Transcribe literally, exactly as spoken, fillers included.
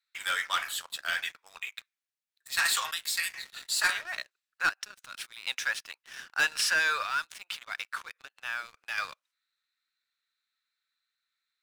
even though he might have stopped early in the morning. Does that sort of make sense? So yeah, that does. That's really interesting. And so I'm thinking about equipment now. Now,